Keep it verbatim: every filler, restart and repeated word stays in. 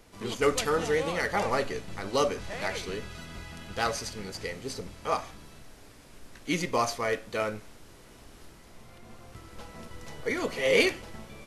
There's no turns or anything. I kind of like it. I love it, actually. The battle system in this game. Just a... Ugh. Easy boss fight. Done. Are you okay?